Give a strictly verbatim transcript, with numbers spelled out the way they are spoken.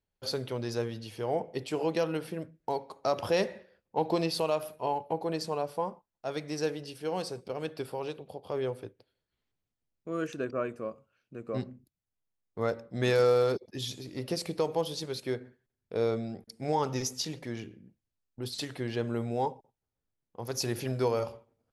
personnes qui ont des avis différents et tu regardes le film en- après en connaissant la, f- en, en connaissant la fin avec des avis différents et ça te permet de te forger ton propre avis en fait. Ouais, je suis d'accord avec toi. Je suis Mm. d'accord. Ouais, mais euh, j- et qu'est-ce que tu en penses aussi? Parce que euh, moi, un des styles que je- le style que j'aime le moins, en fait, c'est les films d'horreur.